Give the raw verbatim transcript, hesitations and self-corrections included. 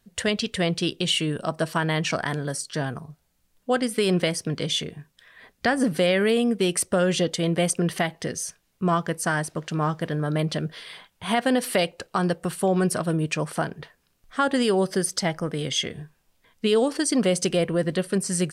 twenty twenty issue of the Financial Analyst Journal. What is the investment issue? Does varying the exposure to investment factors, market size, book to market, and momentum, have an effect on the performance of a mutual fund? How do the authors tackle the issue? The authors investigate whether differences